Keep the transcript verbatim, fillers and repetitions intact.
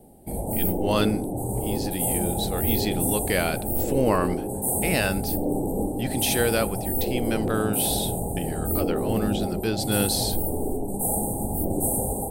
in one easy to use or easy to look at form, and you can share that with your team members, your other owners in the business.